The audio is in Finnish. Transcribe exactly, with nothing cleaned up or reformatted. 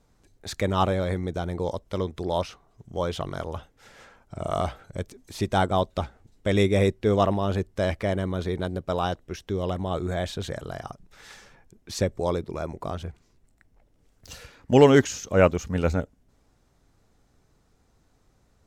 skenaarioihin, mitä niin kuin ottelun tulos voi sanella. Öö, et sitä kautta peli kehittyy varmaan sitten ehkä enemmän siinä, että ne pelaajat pystyy olemaan yhdessä siellä ja se puoli tulee mukaan se. Mulla on yksi ajatus, millä se